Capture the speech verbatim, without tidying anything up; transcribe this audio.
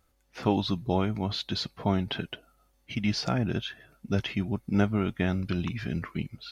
Though the boy was disappointed, he decided that he would never again believe in dreams.